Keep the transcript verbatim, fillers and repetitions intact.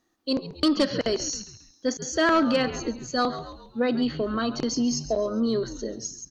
In interphase, the cell gets itself ready for mitosis or meiosis.